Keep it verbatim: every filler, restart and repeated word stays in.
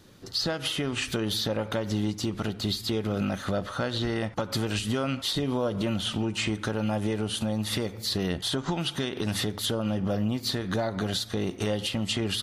сообщил, что из сорока девяти протестированных в Абхазии подтвержден всего один случай коронавирусной инфекции. В Сухумской инфекционной больнице, Гагарской и Очимчирской